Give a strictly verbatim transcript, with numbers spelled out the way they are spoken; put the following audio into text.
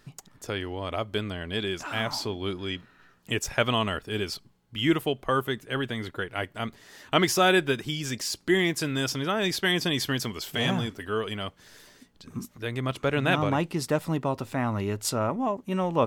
I'll tell you what, I've been there, and it is oh. absolutely, it's heaven on earth. It is beautiful, perfect. Everything's great. I, I'm I'm excited that he's experiencing this, and he's not experiencing, he's experiencing with his family, yeah. with the girl, you know. It doesn't get much better than that, no, buddy. Mike is definitely about the family. It's, uh, well, you know, look,